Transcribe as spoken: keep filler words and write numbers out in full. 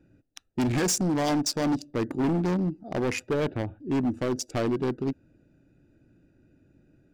In Hessen waren zwar nicht bei Gründung, aber später ebenfalls Teile der Brigade.